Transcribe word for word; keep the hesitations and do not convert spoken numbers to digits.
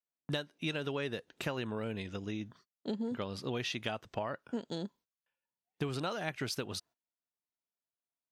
Now, you know, the way that Kelly Maroney, the lead mm-hmm. girl, is the way she got the part. Mm-mm. There was another actress that was